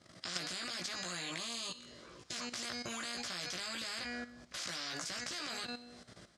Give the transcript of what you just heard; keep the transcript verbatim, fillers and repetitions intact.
आगे माझ्या भयणी इतले उणे खायत रावल्यार फ्राक जातलें मुगो.